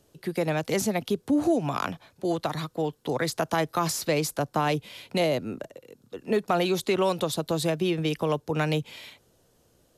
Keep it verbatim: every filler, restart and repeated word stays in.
kykenevät ensinnäkin puhumaan puutarhakulttuurista tai kasveista tai ne, nyt mä olin justiin Lontoossa tosiaan viime viikonloppuna, niin